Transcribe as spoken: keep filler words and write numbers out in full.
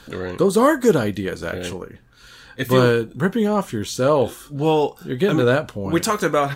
Right. Those are good ideas, actually. Right. If but ripping off yourself, well, you're getting I mean, to that point. We talked about